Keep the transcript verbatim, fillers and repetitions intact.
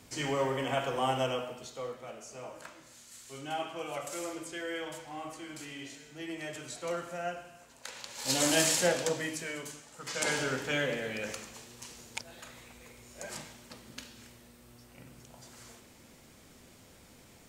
See where we're going to have to line that up with the starter pad itself. We've now put our filler material onto the leading edge of the starter pad, and our next step will be to prepare the repair area.